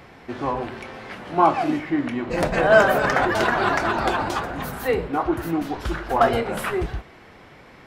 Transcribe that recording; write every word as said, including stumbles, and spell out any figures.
So, Mark, you should be say, now with me, what's the point?